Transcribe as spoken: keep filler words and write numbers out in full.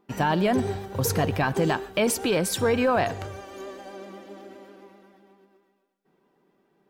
Italian o scaricate la S B S Radio app.